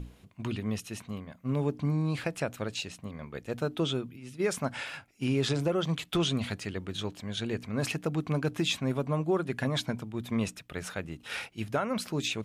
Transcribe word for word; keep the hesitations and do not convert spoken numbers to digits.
были вместе с ними. Но вот не хотят врачи с ними быть. Это тоже известно. И железнодорожники тоже не хотели быть желтыми жилетами. Но если это будет многотысячно и в одном городе, конечно, это будет вместе происходить. И в данном случае